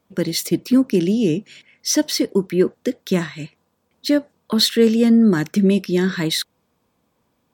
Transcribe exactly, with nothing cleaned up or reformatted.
परिस्थितियों के लिए सबसे उपयुक्त क्या है? जब ऑस्ट्रेलियन माध्यमिक या हाई